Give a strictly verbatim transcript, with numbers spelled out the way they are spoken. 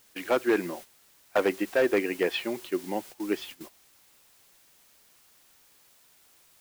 graduellement, avec des tailles d'agrégation qui augmentent progressivement.